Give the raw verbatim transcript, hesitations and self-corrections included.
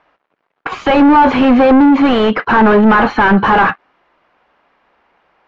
Theimlodd hi ddim yn ddig pan oedd Martha'n para.